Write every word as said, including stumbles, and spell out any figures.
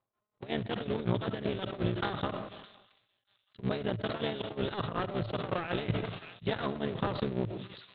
وإن تركوا منه غدا إلى قول آخر، ثم إذا انتقل إلى القول الآخر هذا واستقر عليه جاءه من يخاصمه